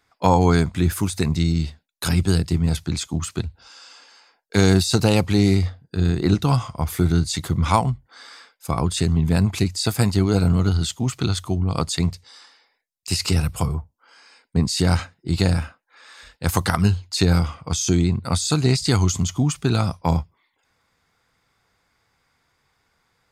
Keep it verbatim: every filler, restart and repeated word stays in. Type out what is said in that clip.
og øh, blev fuldstændig grebet af det med at spille skuespil. Øh, så da jeg blev øh, ældre og flyttede til København for at aftjene min værnepligt, så fandt jeg ud af, at der er noget, der hedder skuespillerskoler, og tænkte, det skal jeg da prøve, mens jeg ikke er, er for gammel til at, at søge ind. Og så læste jeg hos en skuespiller, og